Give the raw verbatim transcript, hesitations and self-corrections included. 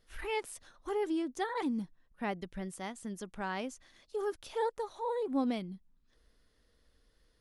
"Prince, what have you done?" cried the princess in surprise. "You have killed the holy woman."